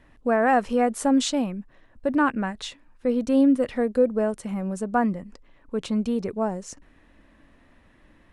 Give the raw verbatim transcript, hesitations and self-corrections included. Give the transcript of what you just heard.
whereof he had some shame, but not much, for he deemed that her good will to him was abundant, which indeed it was.